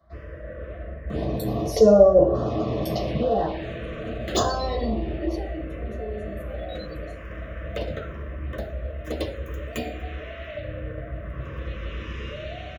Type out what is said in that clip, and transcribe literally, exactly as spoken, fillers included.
So, yeah. Um,